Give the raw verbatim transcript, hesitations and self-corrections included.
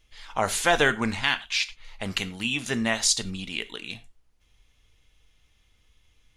are feathered when hatched and can leave the nest immediately.